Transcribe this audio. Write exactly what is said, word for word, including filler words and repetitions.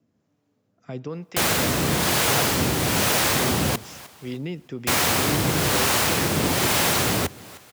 I don't think we need to be